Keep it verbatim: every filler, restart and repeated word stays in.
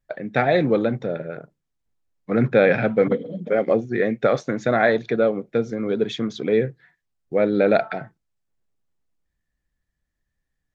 انت عاقل ولا انت ولا انت يا هبه مجنون؟ فاهم قصدي؟ يعني انت اصلا انسان عاقل كده ومتزن ويقدر يشيل مسؤوليه ولا لا؟